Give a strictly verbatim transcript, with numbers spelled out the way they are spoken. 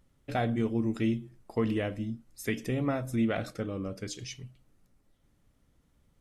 قلبی عروقی، کلیوی، سکته مغزی و اختلالات چشمی